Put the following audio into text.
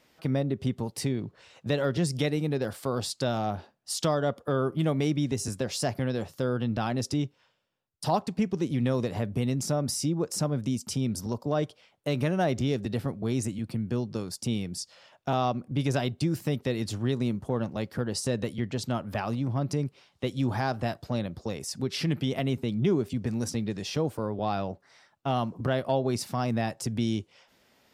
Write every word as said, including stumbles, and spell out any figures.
recommended people too that are just getting into their first uh, startup, or, you know, maybe this is their second or their third in Dynasty. Talk to people that you know that have been in some, see what some of these teams look like, and get an idea of the different ways that you can build those teams. Um, because I do think that it's really important, like Curtis said, that you're just not value hunting, that you have that plan in place, which shouldn't be anything new if you've been listening to the show for a while. Um, but I always find that to be